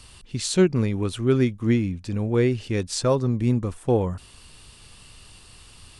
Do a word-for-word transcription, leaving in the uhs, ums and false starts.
He certainly was really grieved in a way he had seldom been before.